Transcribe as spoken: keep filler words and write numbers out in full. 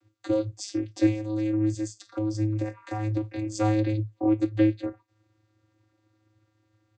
could certainly resist causing that kind of anxiety for the baker.